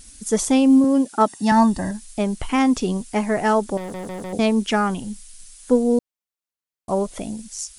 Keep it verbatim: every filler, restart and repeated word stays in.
The same moon up yonder, and panting at her elbow, named Johnny, fool all things.